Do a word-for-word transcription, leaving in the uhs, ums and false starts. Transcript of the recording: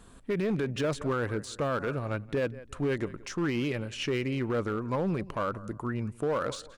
It ended just where it had started, on a dead twig of a tree in a shady, rather lonely part of the green forest,